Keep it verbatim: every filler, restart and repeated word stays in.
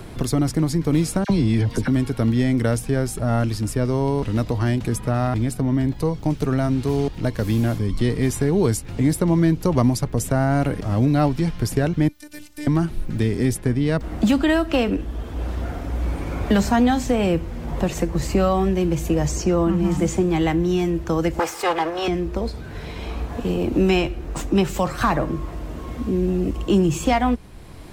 Personas que nos sintonizan y especialmente también gracias al licenciado Renato Jaén, que está en este momento controlando la cabina de Y S U S. En este momento vamos a pasar a un audio especialmente del tema de este día. Yo creo que los años de persecución, de investigaciones, uh-huh. de señalamiento, de cuestionamientos, eh, me, me forjaron, mm, iniciaron